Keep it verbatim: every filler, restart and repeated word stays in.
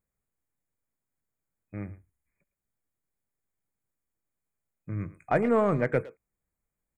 음. 음. 아니면 약간